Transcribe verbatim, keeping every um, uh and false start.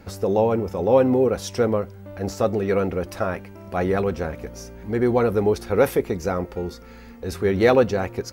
the lawn with a lawnmower, a strimmer, and suddenly you're under attack by yellow jackets. Maybe one of the most horrific examples is where yellow jackets